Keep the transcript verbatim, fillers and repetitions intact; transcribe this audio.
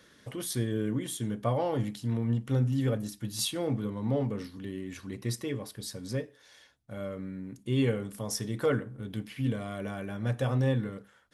Surtout, c'est oui, c'est mes parents, et vu qu'ils m'ont mis plein de livres à disposition, au bout d'un moment, bah, je voulais, je voulais tester, voir ce que ça faisait. Euh, et euh, enfin, c'est l'école. Euh, Depuis la, la, la maternelle.